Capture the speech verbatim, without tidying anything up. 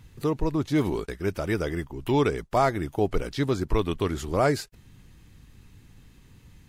Setor produtivo, Secretaria da Agricultura, EPAGRE, cooperativas e produtores rurais,